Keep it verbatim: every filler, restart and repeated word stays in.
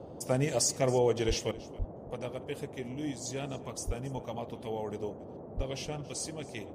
پاکستاني عسكر ووجل شول. په دغه پیښه کې لوی زیان پاکستاني مقاماتو ته واوړېدو. دغه شان په سیمه کې